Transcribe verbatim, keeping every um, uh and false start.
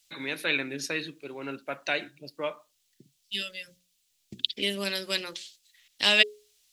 comida tailandesa es súper buena, el pad thai, ¿lo has probado? Sí, obvio. Y es bueno, es bueno. A ver,